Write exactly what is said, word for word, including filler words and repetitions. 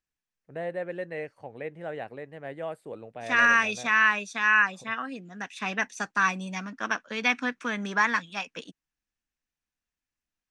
ได้ได้ไปเล่นในของเล่นที่เราอยากเล่นใช่ไหมย่อส่วนลงไปใชอะไรแบบนั้นน่ะ ่ๆๆใช่อ้อเห็นมันแบบใช้แบบสไตล์นี้นะมันก็แบบเฮ้ยได้เพลิดเพลินมีบ้านหลังใหญ่ไปอีก